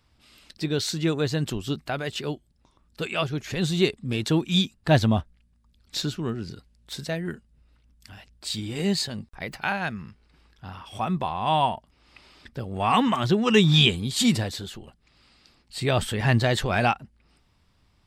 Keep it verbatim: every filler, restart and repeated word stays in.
这个世界卫生组织 W H O 都要求全世界每周一干什么？吃素的日子，吃斋日，啊，节省排碳啊，环保，但往往是为了演戏才吃素了。只要水旱灾出来了，